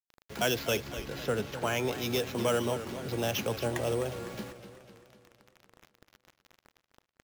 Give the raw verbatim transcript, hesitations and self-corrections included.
I just like the sort of twang that you get from buttermilk. It's a Nashville term, by the way.